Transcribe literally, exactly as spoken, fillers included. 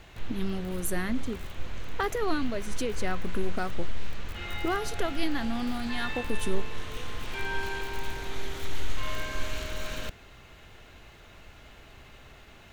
Ne mubuuza nti ate Wambwa kiki ekyakutuukako? Lwaki togenda n'onoonyaako ku kyo?